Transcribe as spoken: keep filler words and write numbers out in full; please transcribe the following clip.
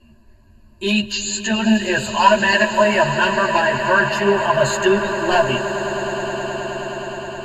Each student is automatically a member by virtue of a student levy.